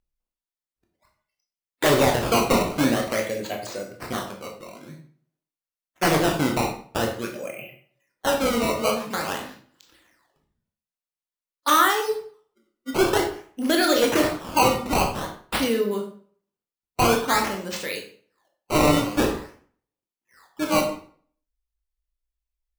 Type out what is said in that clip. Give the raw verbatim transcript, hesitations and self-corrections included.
Oh yeah, I'm not great for this episode. It's not the book going. I was up from five weeks away. I've been more love of my life. I literally it's just hard to I crossing the street.